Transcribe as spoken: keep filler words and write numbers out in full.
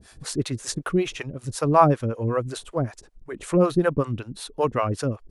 It is the secretion of the saliva or of the sweat, which flows in abundance or dries up.